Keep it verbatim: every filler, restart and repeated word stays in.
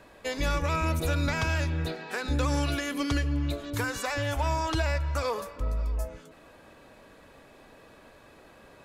In your arms tonight, and don't leave me, cause I won't let go.